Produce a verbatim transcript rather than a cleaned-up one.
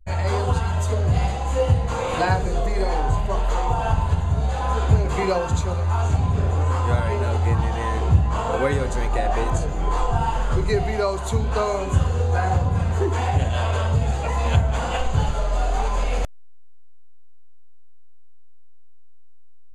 A M G two, live in Vito's, fuck me. Vito's chillin'. You already know, getting it in. Where your drink at, bitch? We give Vito's two thumbs down.